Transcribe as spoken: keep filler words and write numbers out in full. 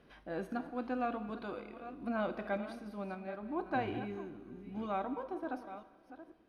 Знаходила роботу, вона така міжсезонна робота, і була робота зараз.